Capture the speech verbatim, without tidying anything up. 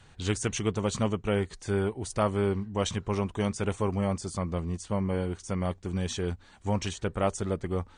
że chce przygotować nowy projekt ustawy właśnie porządkujący, reformujący sądownictwo. My chcemy aktywnie się włączyć w te prace, dlatego